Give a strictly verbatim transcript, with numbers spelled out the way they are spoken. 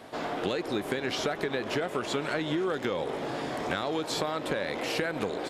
Blakely finished second at Jefferson a year ago. Now with Sontag, Schendel,